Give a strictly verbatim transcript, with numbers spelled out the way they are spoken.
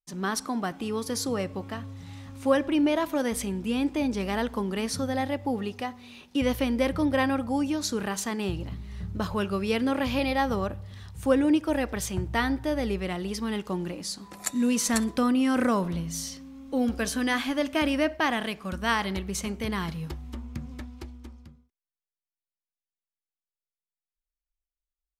más combativos de su época, fue el primer afrodescendiente en llegar al Congreso de la República y defender con gran orgullo su raza negra. Bajo el gobierno regenerador, fue el único representante del liberalismo en el Congreso. Luis Antonio Robles, un personaje del Caribe para recordar en el Bicentenario.